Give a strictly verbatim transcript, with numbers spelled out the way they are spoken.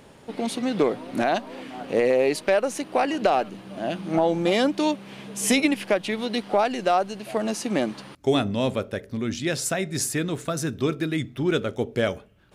O consumidor, né? É, espera-se qualidade, né? Um aumento significativo de qualidade de fornecimento. Com a nova tecnologia, sai de cena o fazedor de leitura da Copel.